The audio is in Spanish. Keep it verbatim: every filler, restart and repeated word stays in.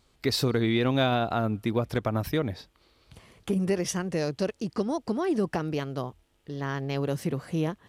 que sobrevivieron a, a antiguas trepanaciones. Qué interesante, doctor. ¿Y cómo, cómo ha ido cambiando la neurocirugía